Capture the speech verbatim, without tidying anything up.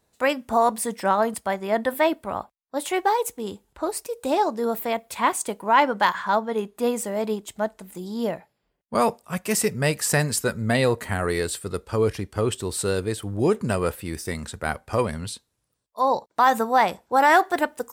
bring poems and drawings by the end of April. Which reminds me, Posty Dale knew a fantastic rhyme about how many days are in each month of the year. Well, I guess it makes sense that mail carriers for the Poetry Postal Service would know a few things about poems. Oh, by the way, when I open up the